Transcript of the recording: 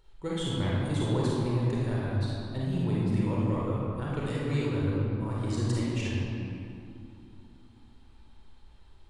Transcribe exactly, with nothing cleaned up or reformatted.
Gregson Rank is always playing the cards, and he wins the odd rubber out of every eleven by his attention.